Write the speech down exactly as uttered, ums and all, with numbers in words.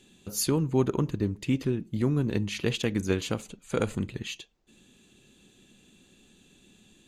Die Animation wurde unter dem Titel "Jungen in schlechter Gesellschaft" veröffentlicht.